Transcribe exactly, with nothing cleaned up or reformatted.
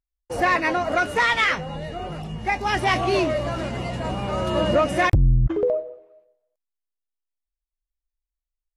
Roxana, no, Roxana, ¿qué tú haces aquí? Roxana.